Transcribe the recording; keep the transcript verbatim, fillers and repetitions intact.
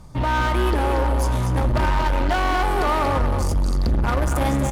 Nobody knows, nobody knows. I was ten.